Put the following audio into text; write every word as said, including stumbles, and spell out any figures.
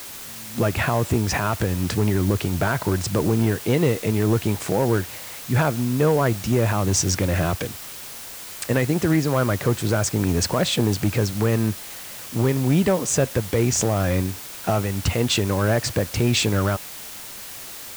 like how things happened when you're looking backwards, but when you're in it and you're looking forward, you have no idea how this is going to happen. And I think the reason why my coach was asking me this question is because when when we don't set the baseline of intention or expectation around